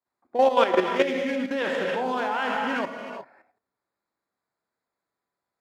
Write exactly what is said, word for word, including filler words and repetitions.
Boy, did they do this, and boy, I, you know,